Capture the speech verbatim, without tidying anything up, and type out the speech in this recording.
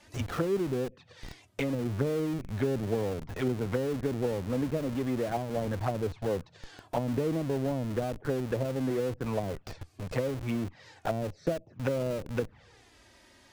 He created it in a very good world. It was a very good world. Let me kind of give you the outline of how this worked. On day number one, God created the heaven, the earth, and light. Okay? He uh, set the, the